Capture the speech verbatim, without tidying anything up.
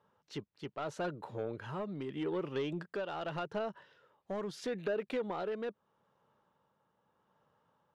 चिपचिपा सा घोंघा मेरी ओर रेंग कर आ रहा था और उससे डर के मारे मैं